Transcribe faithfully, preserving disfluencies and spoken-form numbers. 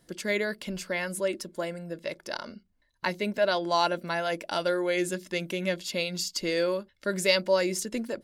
perpetrator can translate to blaming the victim. I think that a lot of my like other ways of thinking have changed too. For example, I used to think that